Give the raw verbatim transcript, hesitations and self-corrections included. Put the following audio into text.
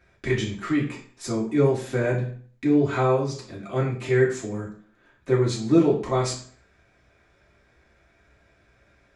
Pigeon Creek, so ill-fed, ill-housed, and uncared for, there was little pros-